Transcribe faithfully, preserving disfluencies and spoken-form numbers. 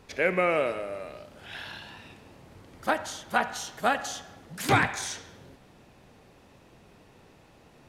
Stimme. Quatsch, Quatsch, Quatsch, Quatsch!